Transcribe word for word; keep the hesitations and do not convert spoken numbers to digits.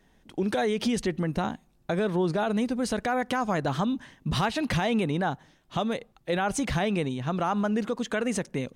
उनका एक ही स्टेटमेंट था, अगर रोज़गार नहीं तो फिर सरकार का क्या फ़ायदा। हम भाषण खाएंगे नहीं ना, हम एनआरसी खाएंगे नहीं, हम राम मंदिर को कुछ कर नहीं सकते हैं।